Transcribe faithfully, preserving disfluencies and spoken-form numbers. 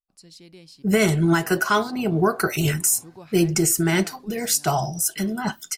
Then, like a colony of worker ants, they dismantled their stalls and left.